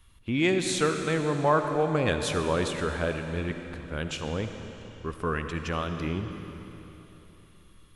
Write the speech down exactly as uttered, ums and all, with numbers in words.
"He is certainly a remarkable man," Sir Leicester had admitted conventionally, referring to John Dene.